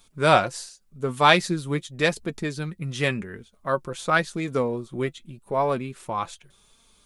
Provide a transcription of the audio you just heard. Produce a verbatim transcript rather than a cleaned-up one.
Thus, the vices which despotism engenders are precisely those which equality fosters.